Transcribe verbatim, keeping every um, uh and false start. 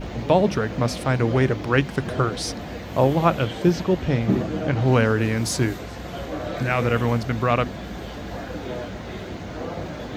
Baldric must find a way to break the curse. A lot of physical pain and hilarity ensue. Now that everyone's been brought up